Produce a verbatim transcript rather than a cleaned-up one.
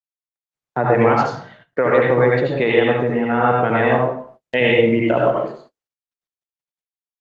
Además, Rory aprovecha que ella no tenía nada planeado e invita a Paris.